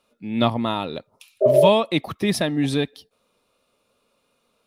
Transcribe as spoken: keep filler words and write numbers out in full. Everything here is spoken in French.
normal. Va écouter sa musique.